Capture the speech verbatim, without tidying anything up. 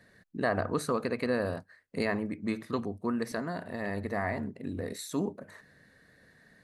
لا لا، بص هو كده كده يعني بي- بيطلبوا كل سنة، آه، يا جدعان ال- السوق